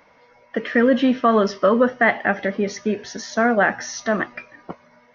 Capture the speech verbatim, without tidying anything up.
The trilogy follows Boba Fett after he escapes the Sarlacc's stomach.